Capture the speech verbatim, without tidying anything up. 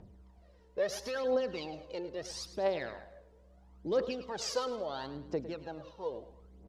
They're still living in despair, looking for someone to give them hope.